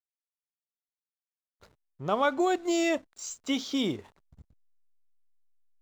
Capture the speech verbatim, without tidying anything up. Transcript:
новогодние стихи